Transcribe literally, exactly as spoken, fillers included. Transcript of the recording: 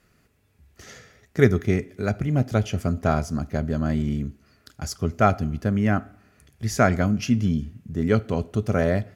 Credo che la prima traccia fantasma che abbia mai ascoltato in vita mia risalga a un C D degli otto otto tre